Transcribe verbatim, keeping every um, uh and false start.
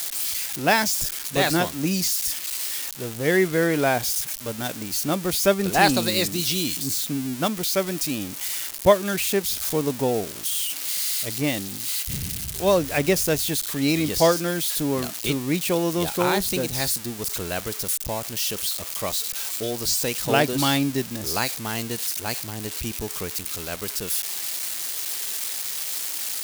Last but last not one. least, the very, very last but not least, number seventeen. The last of the S D Gs. Number seventeen, partnerships for the goals. Again, well, I guess that's just creating yes. partners to uh, no, to it, reach all of those yeah, goals. I think that's it has to do with collaborative partnerships across all the stakeholders. Like-mindedness. Like-minded, like-minded people creating collaborative